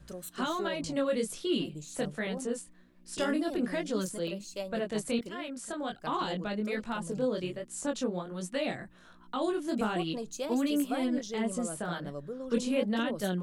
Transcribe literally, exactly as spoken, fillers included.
How am I to know it is he? Said Francis, starting up incredulously, but at the same time somewhat awed by the mere possibility that such a one was there, out of the body, owning him as his son, which he had not done